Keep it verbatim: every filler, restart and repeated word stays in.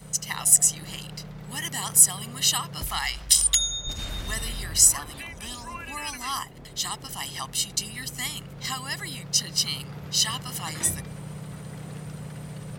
tasks you hate. What about selling with Shopify? Whether you're selling a little or a lot, Shopify helps you do your thing, however you cha-ching. Shopify is the